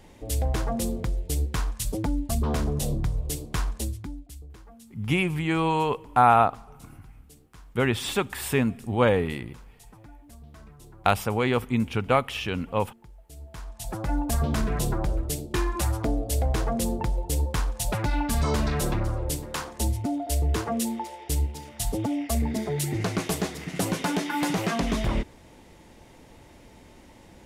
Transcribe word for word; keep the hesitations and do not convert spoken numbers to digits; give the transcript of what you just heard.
give you a very succinct way, as a way of introduction of